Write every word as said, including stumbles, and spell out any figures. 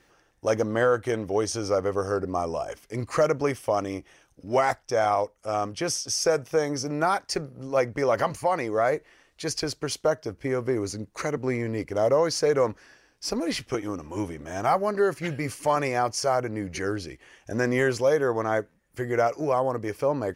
like American voices I've ever heard in my life. Incredibly funny, whacked out, um, just said things, and not to like be like, I'm funny, right? Just his perspective, P O V, was incredibly unique. And I'd always say to him, somebody should put you in a movie, man. I wonder if you'd be funny outside of New Jersey. And then years later, when I figured out, ooh, I want to be a filmmaker,